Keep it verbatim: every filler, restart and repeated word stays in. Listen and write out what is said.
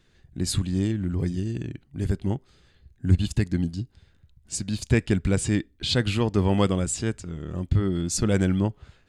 Les souliers, le loyer, les vêtements, le beefsteak de midi. Ce beefsteak qu'elle plaçait chaque jour devant moi dans l'assiette, euh, un peu solennellement,